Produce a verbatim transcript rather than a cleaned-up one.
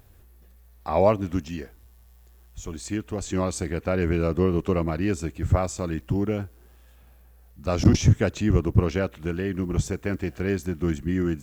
A ordem do dia. Solicito à senhora secretária vereadora doutora Marisa que faça a leitura da justificativa do projeto de lei número setenta e três de dois mil e